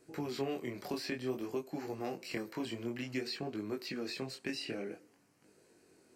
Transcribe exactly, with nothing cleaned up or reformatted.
Proposons une procédure de recouvrement qui impose une obligation de motivation spéciale.